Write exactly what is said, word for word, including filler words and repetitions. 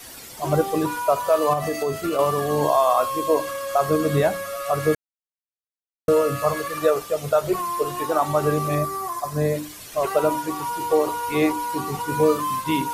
हमारी पुलिस तत्काल वहाँ पे पहुंची और वो आदमी को काबू में लिया और जो तो इन्फॉर्मेशन दिया उसके मुताबिक पुलिस स्टेशन अम्बाझरी में हमने कलम three sixty four A to sixty four G